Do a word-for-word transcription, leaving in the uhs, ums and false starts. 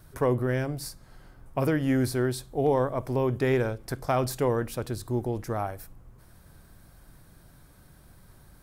programs, other users, or upload data to cloud storage such as Google Drive.